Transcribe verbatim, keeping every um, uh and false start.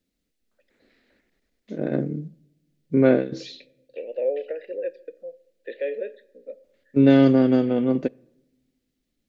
Ahm, mas Tem que botar o carro elétrico, então. Tens carro elétrico? Então. não, não, não, não, não tenho.